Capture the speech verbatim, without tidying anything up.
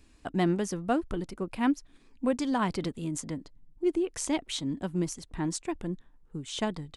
Members of both political camps were delighted at the incident, with the exception of Missus Panstreppen, who shuddered.